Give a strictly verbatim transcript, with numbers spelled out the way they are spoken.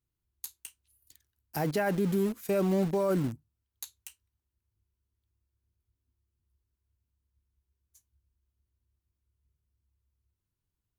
Ajá dúdú fẹ́ mú bọ́ọ̀lù.